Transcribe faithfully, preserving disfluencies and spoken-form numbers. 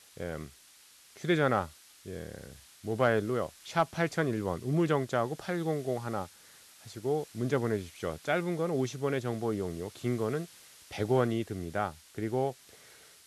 예, 휴대전화 예, 모바일로요. 샵 팔공공일 번 우물정자하고 팔공공일 하시고 문자 보내주십시오. 짧은 거는 오십 원의 정보 이용료, 긴 거는 백 원이 듭니다. 그리고